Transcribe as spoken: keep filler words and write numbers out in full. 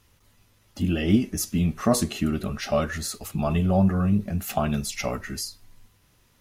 DeLay is being prosecuted on charges of money laundering and finance charges.